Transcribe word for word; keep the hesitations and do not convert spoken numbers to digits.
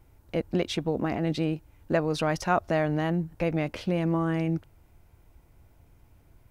It literally brought my energy levels right up there and then, gave me a clear mind.